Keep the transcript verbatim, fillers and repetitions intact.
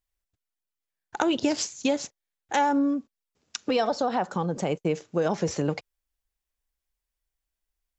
Oh, yes, yes. Um, we also have connotative. We're obviously looking